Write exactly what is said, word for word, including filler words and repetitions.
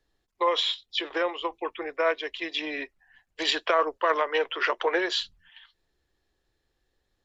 Nós tivemos a oportunidade aqui de visitar o parlamento japonês